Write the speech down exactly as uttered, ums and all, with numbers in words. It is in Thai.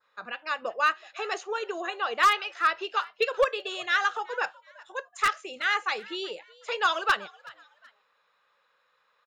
พนักงานบอกว่าให้มาช่วยดูให้หน่อยได้ไหมคะพี่ก็พี่ก็พูดดีๆนะแล้วเขาก็แบบเขาก็ชักสีหน้าใส่พี่ใช่น้องหรือเปล่าเนี่ย